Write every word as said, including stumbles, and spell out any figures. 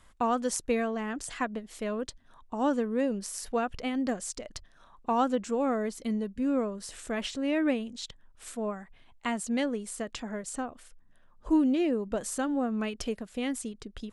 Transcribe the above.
All the spare lamps have been filled, all the rooms swept and dusted, all the drawers in the bureaus freshly arranged, for, as Milly said to herself, who knew but someone might take a fancy to peep